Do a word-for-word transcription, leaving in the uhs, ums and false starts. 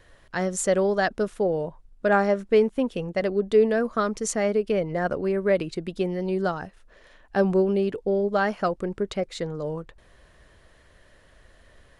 I have said all that before, but I have been thinking that it would do no harm to say it again now that we are ready to begin the new life, and will need all thy help and protection, Lord.